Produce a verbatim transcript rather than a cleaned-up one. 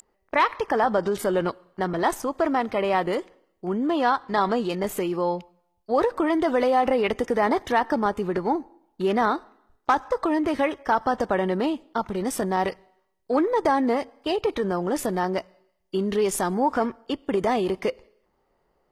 பிராக்டிக்கலா பதில் சொல்லணும். நம்மளா சூப்பர்மேன் கிடையாது. உண்மையா நாம என்ன செய்வோம்? ஒரு குழந்தை விளையாடுற இடத்துக்கு தானே ட்ராக்க மாத்தி விடுவோம். ஏன்னா பத்து குழந்தைகள் காப்பாத்தப்படணுமே அப்படின்னு சொன்னாரு. உண்மைதான்னு கேட்டுட்டு இருந்தவங்களும் சொன்னாங்க. இன்றைய சமூகம் இப்படிதான் இருக்கு.